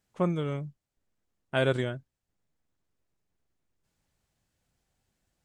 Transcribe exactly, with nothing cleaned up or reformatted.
Fondo, no. A ver arriba.